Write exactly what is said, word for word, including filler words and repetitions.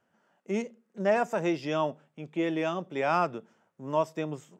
E nessa região em que ele é ampliado, nós temos